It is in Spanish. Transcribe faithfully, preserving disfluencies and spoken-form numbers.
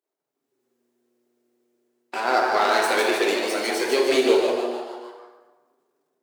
Ah, guarda, esta vez diferimos, amigo. Yo opino.